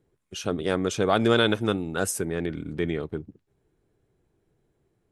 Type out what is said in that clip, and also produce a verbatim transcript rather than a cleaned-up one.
مش هم... يعني مش هيبقى عندي مانع ان احنا نقسم يعني الدنيا وكده.